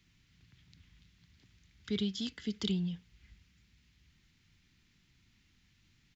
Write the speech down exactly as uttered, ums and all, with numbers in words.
перейди к витрине